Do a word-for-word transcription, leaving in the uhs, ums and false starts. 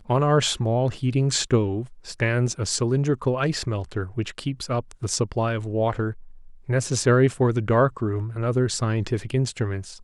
On our small heating stove stands a cylindrical ice melter which keeps up the supply of water necessary for the darkroom and other scientific instruments.